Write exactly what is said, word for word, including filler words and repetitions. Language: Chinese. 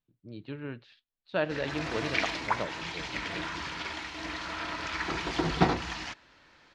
你就是算是在英国这个岛上找工作。